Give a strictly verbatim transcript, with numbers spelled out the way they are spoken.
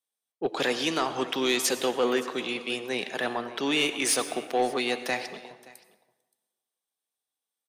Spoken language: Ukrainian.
Україна готується до великої війни, ремонтує і закуповує техніку.